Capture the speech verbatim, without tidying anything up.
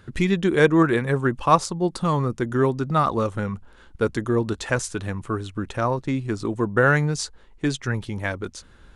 repeated to Edward in every possible tone that the girl did not love him, that the girl detested him for his brutality, his overbearingness, his drinking habits.